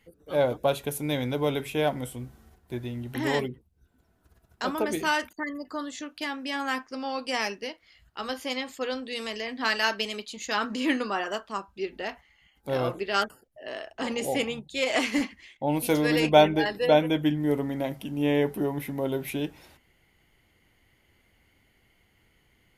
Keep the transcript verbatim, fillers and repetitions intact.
Evet, başkasının evinde böyle bir şey yapmıyorsun. Dediğin gibi doğru. He. Ha, Ama tabii. mesela seninle konuşurken bir an aklıma o geldi. Ama senin fırın düğmelerin hala benim için şu an bir numarada, top birde. E, Evet. o biraz e, hani O, seninki onun hiç böyle sebebini ben de ben genelde. de bilmiyorum inan ki niye yapıyormuşum öyle bir şey.